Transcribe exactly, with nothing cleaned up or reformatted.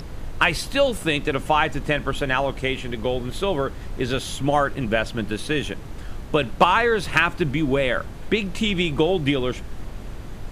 I still think that a five to ten percent allocation to gold and silver is a smart investment decision. But buyers have to beware. Big T V gold dealers